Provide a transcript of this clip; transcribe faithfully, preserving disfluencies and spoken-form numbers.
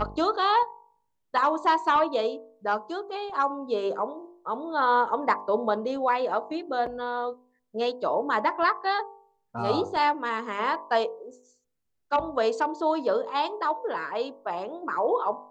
đợt trước á, đâu xa xôi vậy, đợt trước cái ông gì ổng ổng ổng đặt tụi mình đi quay ở phía bên uh, ngay chỗ mà Đắk Lắk á, à. Nghĩ sao mà hả, công việc xong xuôi dự án đóng lại bản mẫu, ổng